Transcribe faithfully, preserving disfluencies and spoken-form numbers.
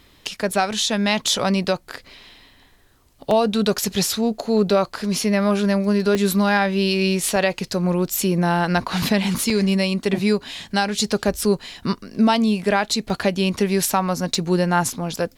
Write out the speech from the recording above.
kad završe meč, oni dok odu, dok se presvuku, dok, mislim, ne mogu, ne mogu ni dođu znojavi sa reketom u ruci na, na konferenciju ni na intervju, naročito kad su manji igrači, pa kad je intervju samo, znači, bude nas možda